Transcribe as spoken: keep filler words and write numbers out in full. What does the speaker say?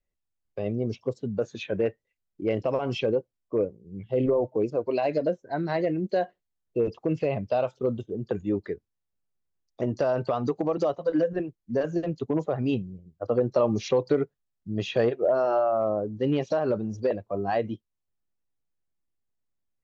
فاهمني؟ مش قصه بس الشهادات. يعني طبعا الشهادات كو- حلوه وكويسه وكل حاجه، بس اهم حاجه ان انت تكون فاهم، تعرف ترد في الانترفيو كده. انت انتوا عندكم برضو اعتقد لازم لازم تكونوا فاهمين. يعني اعتقد انت لو مش شاطر مش هيبقى الدنيا سهله بالنسبه لك، ولا عادي؟